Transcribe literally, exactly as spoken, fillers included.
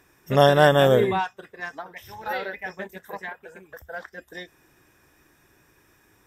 नाही नाही नाही बहात्तर त्र्याहत्तर